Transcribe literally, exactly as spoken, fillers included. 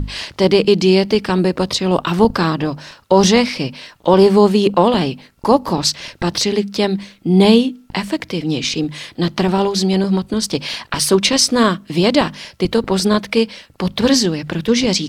Tedy i diety, kam by patřilo avokádo, ořechy, olivový olej, kokos, patřily k těm nejefektivnějším na trvalou změnu hmotnosti. A současná věda tyto poznatky potvrzuje, protože říká,